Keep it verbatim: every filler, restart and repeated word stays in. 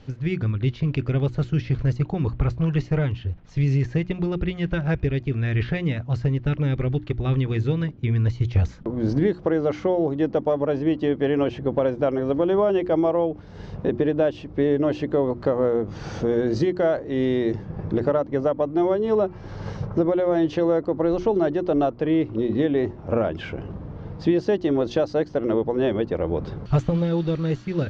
Сдвигом личинки кровососущих насекомых проснулись раньше. В связи с этим было принято оперативное решение о санитарной обработке плавневой зоны именно сейчас. Сдвиг произошел где-то по развитию переносчиков паразитарных заболеваний, комаров, передач переносчиков Зика и лихорадки западного Нила. Заболевание человека произошло на где-то на три недели раньше. В связи с этим вот сейчас экстренно выполняем эти работы. Основная ударная сила